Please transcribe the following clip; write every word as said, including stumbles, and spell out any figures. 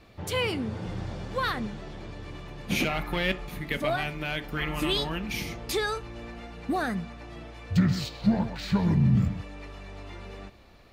two, one. Shockwave, if you get Four, behind that green one three, on orange. Two, one. Destruction.